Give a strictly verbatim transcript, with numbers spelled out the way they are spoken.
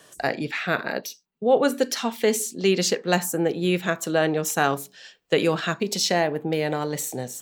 uh, you've had. What was the toughest leadership lesson that you've had to learn yourself that you're happy to share with me and our listeners?